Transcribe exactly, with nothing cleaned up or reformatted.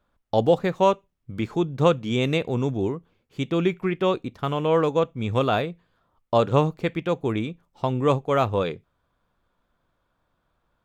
অৱশেষত বিশুদ্ধ ডিএনএ অণুবোৰ শীতলীকৃত ইথানলৰ লগত মিহলাই অধঃক্ষেপিত কৰি সংগ্ৰহ কৰা হয়।